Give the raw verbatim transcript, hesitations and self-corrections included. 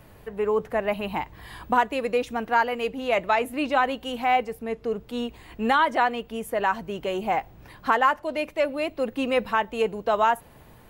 विरोध कर रहे हैं। भारतीय विदेश मंत्रालय ने भी एडवाइजरी जारी की है जिसमें तुर्की ना जाने की सलाह दी गई है। हालात को देखते हुए तुर्की में भारतीय दूतावास